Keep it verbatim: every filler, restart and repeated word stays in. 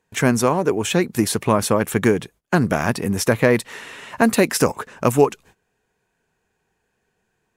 Trends are that will shape the supply side for good and bad in this decade, and take stock of what